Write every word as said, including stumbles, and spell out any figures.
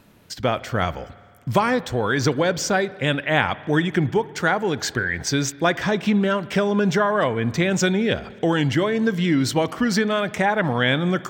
It's about travel. Viator is a website and app where you can book travel experiences like hiking Mount Kilimanjaro in Tanzania or enjoying the views while cruising on a catamaran in the